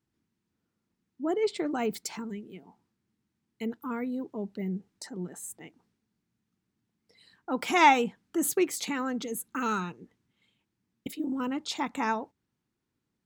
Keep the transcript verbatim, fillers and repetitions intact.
What is your life telling you? And are you open to listening? Okay, this week's challenge is on. If you want to check out